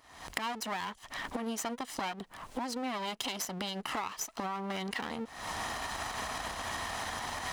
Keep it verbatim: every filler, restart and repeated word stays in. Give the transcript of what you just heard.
God's wrath, when he sent the flood, was merely a case of being cross along mankind.